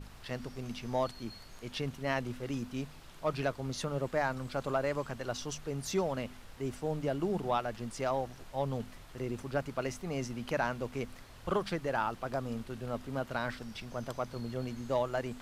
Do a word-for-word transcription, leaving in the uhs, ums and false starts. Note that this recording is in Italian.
centoquindici morti e centinaia di feriti. Oggi la Commissione europea ha annunciato la revoca della sospensione dei fondi all'UNRWA, l'agenzia ONU per i rifugiati palestinesi, dichiarando che procederà al pagamento di una prima tranche di cinquantaquattro milioni di dollari